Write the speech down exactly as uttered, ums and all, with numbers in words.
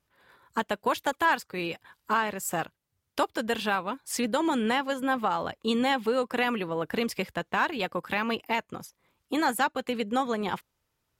а також Татарської АРСР. Тобто держава свідомо не визнавала і не виокремлювала кримських татар як окремий етнос. І на запити відновлення